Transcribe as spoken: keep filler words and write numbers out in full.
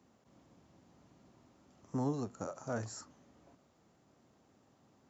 музыка ice